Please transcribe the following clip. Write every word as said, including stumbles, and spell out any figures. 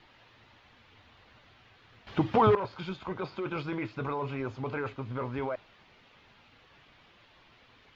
Тупой, расскажи, сколько стоит ежемесячное приложение, смотришь, что твердевай.